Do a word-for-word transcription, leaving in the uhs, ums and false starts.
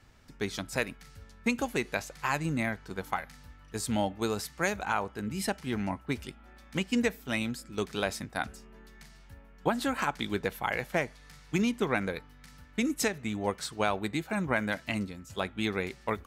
the patient setting. Think of it as adding air to the fire. The smoke will spread out and disappear more quickly, making the flames look less intense. Once you're happy with the fire effect, we need to render it. Phoenix F D works well with different render engines like V-Ray or